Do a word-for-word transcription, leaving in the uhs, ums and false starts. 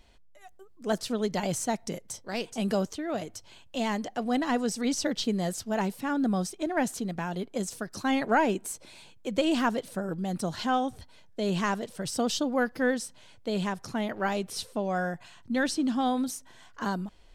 let's really dissect it right. and go through it. And when I was researching this, what I found the most interesting about it is for client rights, they have it for mental health, they have it for social workers, they have client rights for nursing homes, um,